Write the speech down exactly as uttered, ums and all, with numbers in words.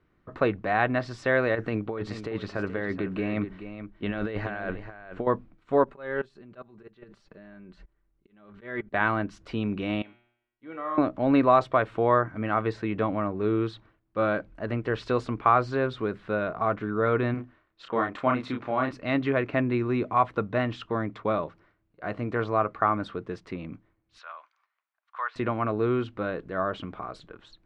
or played bad necessarily. I think Boise State just had a very good game. You know, they had four four players in double digits and, you know, a very balanced team game. U N R only lost by four. I mean, obviously you don't want to lose, but I think there's still some positives with uh, Audrey Roden scoring twenty-two points, and you had Kennedy Lee off the bench scoring twelve. I think there's a lot of promise with this team. So, of course, you don't want to lose, but there are some positives.